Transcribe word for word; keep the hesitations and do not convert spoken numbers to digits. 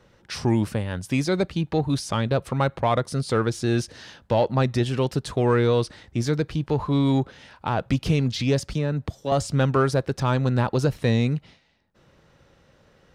True fans. These are the people who signed up for my products and services, bought my digital tutorials. These are the people who uh, became G S P N Plus members at the time when that was a thing.